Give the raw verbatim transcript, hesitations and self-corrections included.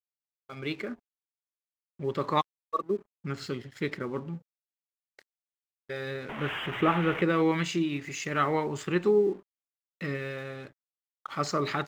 أمريكا، وتقاعد برضه نفس الفكرة برضه. آآ بس في لحظة كده وهو ماشي في الشارع هو وأسرته، آآ حصل حادثة